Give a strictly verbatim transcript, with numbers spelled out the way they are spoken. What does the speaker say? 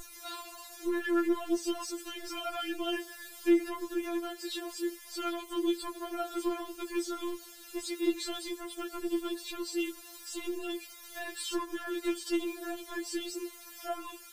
Whenever all sorts of things are I like, think of the young man to Chelsea, so I love the way top of that as well as the physical. It's a big exciting prospect of the young man to Chelsea. Seemed like an extraordinary good team in the first season.